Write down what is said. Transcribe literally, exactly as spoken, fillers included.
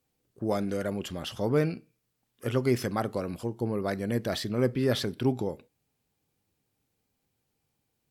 cuando era mucho más joven. Es lo que dice Marco, a lo mejor como el Bayonetta, si no le pillas el truco